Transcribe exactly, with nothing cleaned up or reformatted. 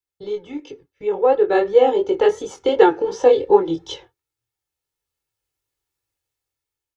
Les ducs puis rois de Bavière étaient assistés d'un conseil aulique.